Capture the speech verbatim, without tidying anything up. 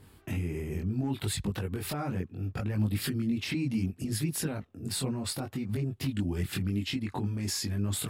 Eh, molto si potrebbe fare. Parliamo di femminicidi. In Svizzera sono stati ventidue i femminicidi commessi nel nostro